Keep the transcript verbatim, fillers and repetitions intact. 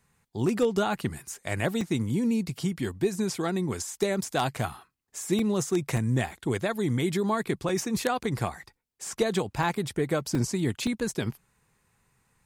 Legal documents and everything you need to keep your business running with Stamps dot com. Seamlessly connect with every major marketplace and shopping cart. Schedule package pickups and see your cheapest and